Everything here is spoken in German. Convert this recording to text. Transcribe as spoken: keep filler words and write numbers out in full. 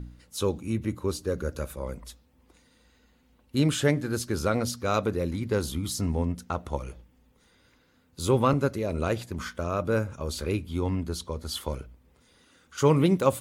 zog Ypicus, der Götterfreund. Ihm schenkte des Gesanges Gabe der Lieder süßen Mund Apoll. So wandert er an leichtem Stabe aus Regium des Gottes voll. Schon winkt auf